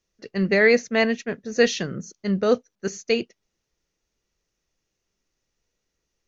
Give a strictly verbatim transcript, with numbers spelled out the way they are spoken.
in various management positions in both the state